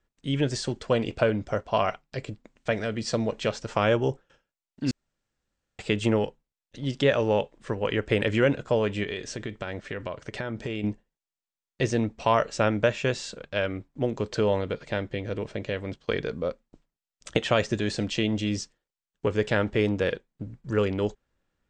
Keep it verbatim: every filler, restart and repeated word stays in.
even if they sold twenty pounds per part, I could think that would be somewhat justifiable. Mm. You know, you get a lot for what you're paying. If you're into Call of Duty, it's a good bang for your buck. The campaign is in parts ambitious. Um, won't go too long about the campaign, I don't think everyone's played it, but it tries to do some changes with the campaign that really no